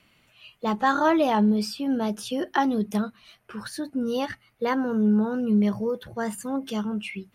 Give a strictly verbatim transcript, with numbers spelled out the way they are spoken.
La parole est à Monsieur Mathieu Hanotin, pour soutenir l'amendement numéro trois cent quarante-huit.